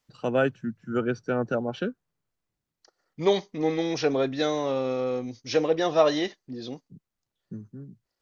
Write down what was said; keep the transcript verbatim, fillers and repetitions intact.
travail, tu, tu veux rester à Intermarché? Non, non, non, j'aimerais bien, euh, j'aimerais bien varier, disons. Mhm.